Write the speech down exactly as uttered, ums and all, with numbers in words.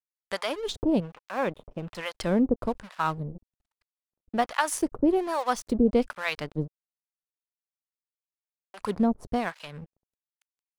The Danish king urged him to return to Copenhagen, but as the Quirinal was to be decorated with, he could not spare him.